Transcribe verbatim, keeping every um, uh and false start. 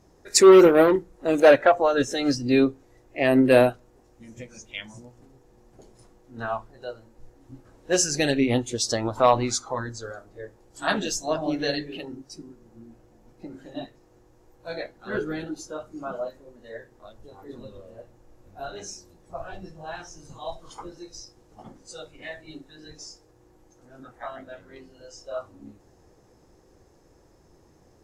tour of the room, and we've got a couple other things to do. And uh, you can take this camera off? No, it doesn't. This is going to be interesting with all these cords around here. I'm just lucky that it can can connect. Okay, there's random stuff in my life over there. Feel free to look at that. Uh, this behind the glass is all for physics. So if you have to be in physics, remember how memories of this stuff.